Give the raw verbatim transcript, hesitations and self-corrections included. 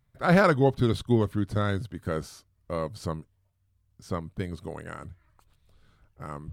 I had to go up to the school a few times because of some some things going on. Um,